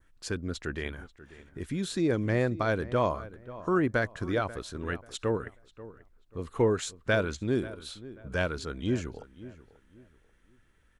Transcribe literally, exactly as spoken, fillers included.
said Mister Dana. "If you see a man bite a dog, hurry back to the office and write the story. Of course, that is news. That is unusual."